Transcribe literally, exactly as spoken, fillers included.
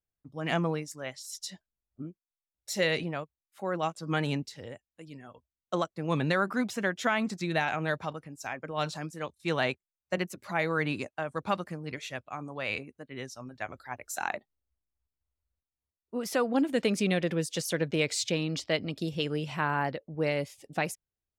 on Emily's list to, you know, pour lots of money into, you know, electing women. There are groups that are trying to do that on the Republican side, but a lot of times they don't feel like that it's a priority of Republican leadership on the way that it is on the Democratic side. So one of the things you noted was just sort of the exchange that Nikki Haley had with Vice